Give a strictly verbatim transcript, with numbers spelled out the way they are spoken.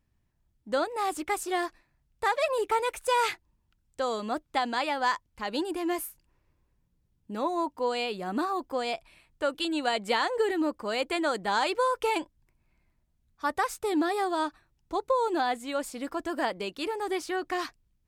どんな味かしら、食べに行かなくちゃと思ったマヤは旅に出ます。野を越え山を越え、時にはジャングルも越えての大冒険。果たしてマヤはポポーの味を知ることができるのでしょうか。